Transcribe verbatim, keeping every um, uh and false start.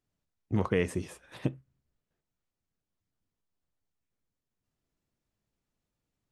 ¿Vos qué decís?